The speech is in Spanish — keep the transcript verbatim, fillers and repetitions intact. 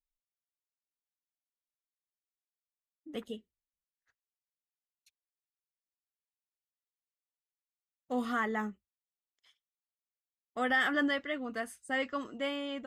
¿De qué? Ojalá. Ahora, hablando de preguntas, ¿sabe cómo, de